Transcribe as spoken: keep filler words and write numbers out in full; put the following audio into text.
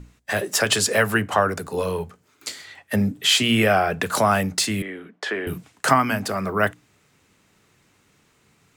It touches every part of the globe. And she uh, declined to to comment on the record.